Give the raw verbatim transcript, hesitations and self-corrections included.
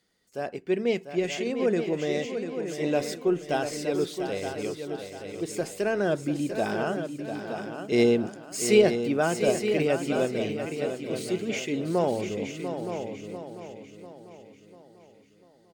E per me è piacevole come se l'ascoltassi allo stereo. Questa strana abilità, eh, se attivata creativamente, costituisce il modo